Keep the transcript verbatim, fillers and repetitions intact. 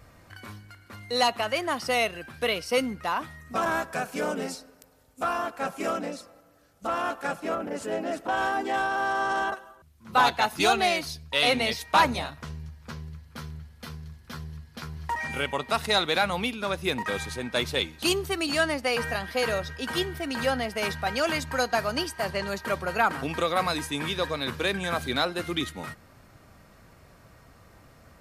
La cadena SER presenta... Vacaciones, vacaciones, vacaciones en España. Vacaciones en España. Reportaje al verano mil novecientos sesenta y seis. quince millones de extranjeros y quince millones de españoles protagonistas de nuestro programa. Un programa distinguido con el Premio Nacional de Turismo.